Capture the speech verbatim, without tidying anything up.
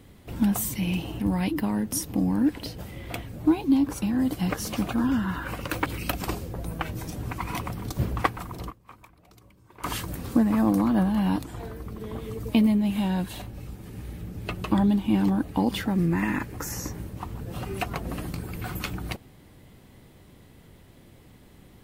Let's see, Right Guard Sport. Right next, Arid Extra Dry. Well, they have a lot of that. And then they have Arm and Hammer Ultra Max.